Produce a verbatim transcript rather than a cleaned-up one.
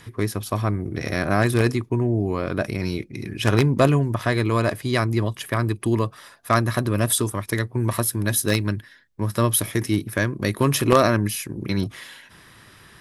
كويسه بصراحه. إن- يعني انا عايز ولادي يكونوا آه، لا يعني شاغلين بالهم بحاجه، اللي هو لا في عندي ماتش، في عندي بطوله، في عندي حد بنفسه، فمحتاج اكون بحسن من نفسي دايما، مهتمه بصحتي، فاهم؟ ما يكونش اللي هو انا مش يعني